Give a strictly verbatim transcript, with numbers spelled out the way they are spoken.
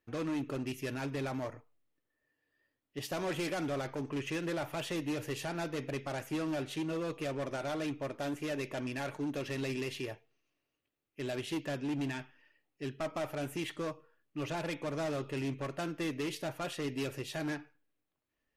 abandono incondicional del amor. Estamos llegando a la conclusión de la fase diocesana de preparación al sínodo que abordará la importancia de caminar juntos en la Iglesia. En la visita ad limina, el Papa Francisco nos ha recordado que lo importante de esta fase diocesana